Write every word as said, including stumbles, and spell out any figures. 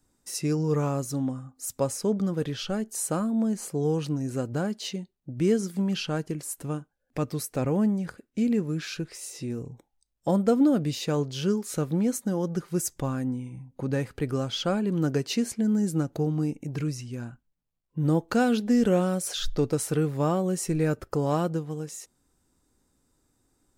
Силу разума, способного решать самые сложные задачи без вмешательства потусторонних или высших сил. Он давно обещал Джилл совместный отдых в Испании, куда их приглашали многочисленные знакомые и друзья. Но каждый раз что-то срывалось или откладывалось.